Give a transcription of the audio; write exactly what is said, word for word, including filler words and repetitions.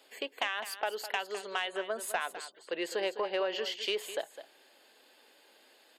eficaz para os casos mais avançados, por isso recorreu à justiça.